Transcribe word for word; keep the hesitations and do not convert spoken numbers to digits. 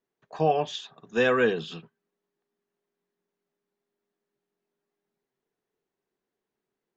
Of course there is.